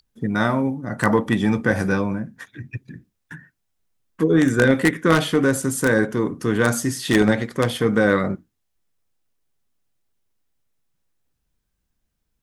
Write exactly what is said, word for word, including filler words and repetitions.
Final, acaba pedindo perdão, né? Pois é, o que que tu achou dessa série? Tu, tu já assistiu, né? O que que tu achou dela?